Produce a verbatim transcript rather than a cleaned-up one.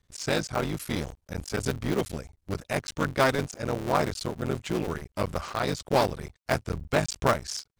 says how you feel and says it beautifully, with expert guidance and a wide assortment of jewelry of the highest quality at the best price.